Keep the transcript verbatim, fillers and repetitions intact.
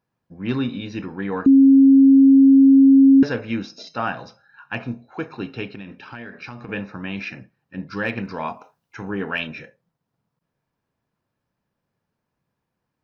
really easy to reorganize. As I've used styles, I can quickly take an entire chunk of information and drag and drop to rearrange it.